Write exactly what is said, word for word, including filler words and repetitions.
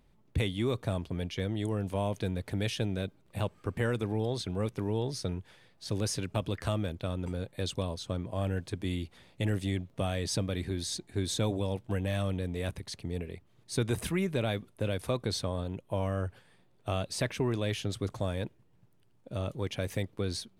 pay you a compliment, Jim. You were involved in the commission that helped prepare the rules and wrote the rules and solicited public comment on them as well. So I'm honored to be interviewed by somebody who's who's so well renowned in the ethics community. So the three that I that I focus on are uh, sexual relations with client, uh, which I think was